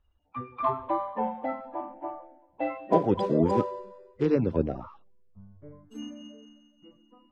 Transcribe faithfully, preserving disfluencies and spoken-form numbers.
On retrouve Hélène Renard.